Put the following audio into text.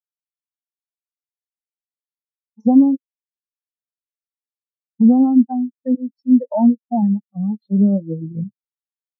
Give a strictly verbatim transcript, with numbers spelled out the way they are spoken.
O zaman o zaman ben senin için bir on tane falan soru hazırlayayım.